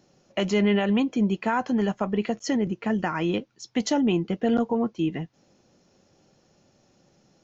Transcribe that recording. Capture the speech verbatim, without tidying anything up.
È generalmente indicato nella fabbricazione di caldaie, specialmente per locomotive.